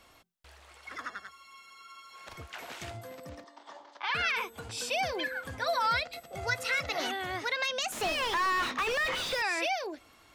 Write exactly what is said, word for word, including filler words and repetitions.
Ah! Shoo! Go on! What's happening? Uh, what am I missing? Uh, I'm not sure. Shoo!